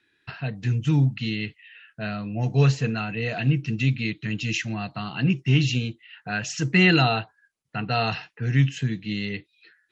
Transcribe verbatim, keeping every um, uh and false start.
Dunzugi Mogo Senare, Ani Tindigi, Dunji Shunata, Ani Deji, Spela, Tanda Perutsugi.